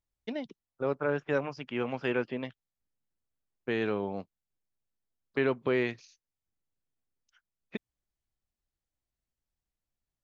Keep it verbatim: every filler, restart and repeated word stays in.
cine. La otra vez quedamos y que íbamos a ir al cine, pero, pero pues,